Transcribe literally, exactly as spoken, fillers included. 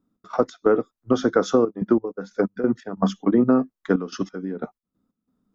Habsburg no se casó ni tuvo descendencia masculina que lo sucediera.